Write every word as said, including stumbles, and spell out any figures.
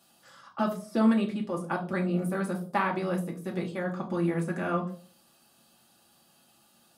of so many people's upbringings. There was a fabulous exhibit here a couple years ago